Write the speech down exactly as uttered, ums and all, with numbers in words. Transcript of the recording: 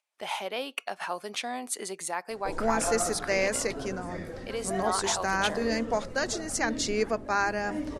The headache of health insurance is exactly why com esse estresse aqui no, no nosso estado, é uma importante iniciativa para